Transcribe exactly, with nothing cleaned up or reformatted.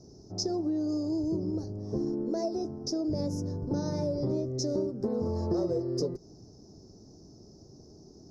Little room, my little mess, my little broom, my little